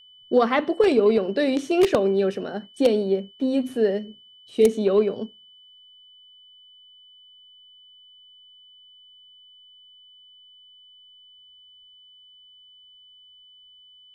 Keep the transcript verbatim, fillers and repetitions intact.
我还不会游泳，对于新手你有什么建议？第一次学习游泳。